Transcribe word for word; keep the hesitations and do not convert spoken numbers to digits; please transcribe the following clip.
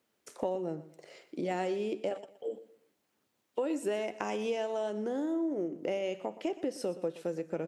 Cola. E aí ela pois é, aí ela: "Não, eh, qualquer pessoa pode fazer